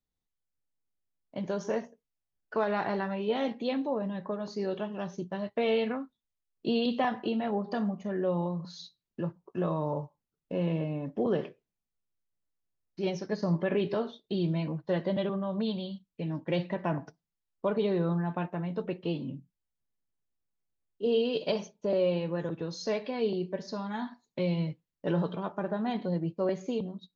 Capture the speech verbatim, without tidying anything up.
Entonces, con la, a la medida del tiempo, bueno, he conocido otras racitas de perros y, tam- y me gustan mucho los, los, los eh, poodle. Pienso que son perritos y me gustaría tener uno mini que no crezca tanto, porque yo vivo en un apartamento pequeño. Y este, bueno, yo sé que hay personas eh, de los otros apartamentos, he visto vecinos